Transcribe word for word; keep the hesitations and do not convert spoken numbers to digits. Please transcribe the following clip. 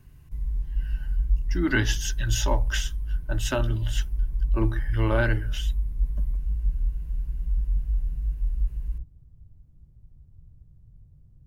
Tourists in socks and sandals look hilarious.